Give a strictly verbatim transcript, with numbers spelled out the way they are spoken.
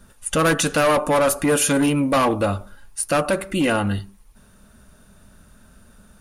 Wczoraj czytała po raz pierwszy Rimbauda „Statek pijany”.